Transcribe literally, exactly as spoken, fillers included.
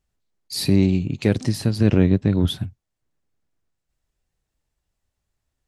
Sí, ¿y qué artistas de reggae te gustan?